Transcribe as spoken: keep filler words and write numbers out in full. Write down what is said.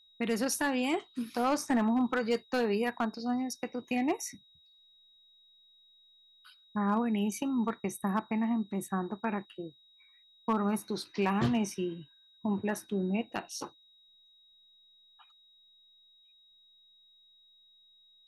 Pero eso está bien, todos tenemos un proyecto de vida. ¿Cuántos años que tú tienes? Ah, buenísimo, porque estás apenas empezando para que formes tus planes y cumplas tus metas.